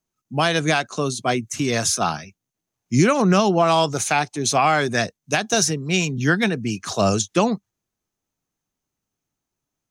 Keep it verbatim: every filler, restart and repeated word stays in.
might have got closed by T S I. You don't know what all the factors are. That that doesn't mean you're going to be closed. Don't